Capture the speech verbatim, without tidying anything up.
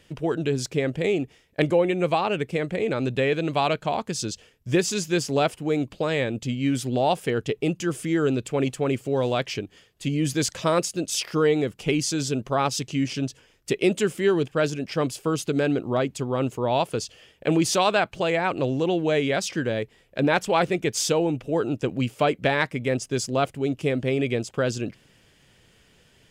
important to his campaign, and going to Nevada to campaign on the day of the Nevada caucuses. This is this left-wing plan to use lawfare to interfere in the twenty twenty-four election, to use this constant string of cases and prosecutions to interfere with President Trump's First Amendment right to run for office. And we saw that play out in a little way yesterday. And that's why I think it's so important that we fight back against this left-wing campaign against President Trump.